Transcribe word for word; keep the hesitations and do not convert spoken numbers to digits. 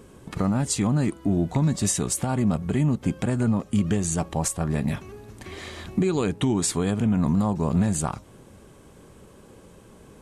pronaći onaj u kome će se o starima brinuti predano i bez zapostavljanja. Bilo je tu svojevremeno mnogo nezakona.